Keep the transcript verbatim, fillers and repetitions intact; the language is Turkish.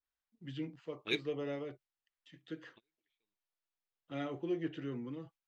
Bizim ufak Hayır, kızla beraber çıktık. hayır inşallah. Ha, okula götürüyorum bunu.